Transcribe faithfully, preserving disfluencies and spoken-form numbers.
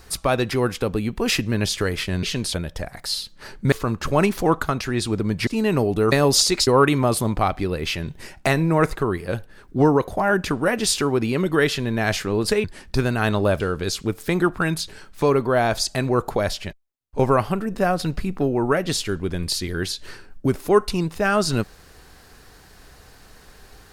by the George W. Bush administration and attacks. From twenty-four countries with a majority and older male six-majority Muslim population and North Korea were required to register with the Immigration and Naturalization to the nine eleven service with fingerprints, photographs, and were questioned. Over one hundred thousand people were registered within Sears, with fourteen thousand of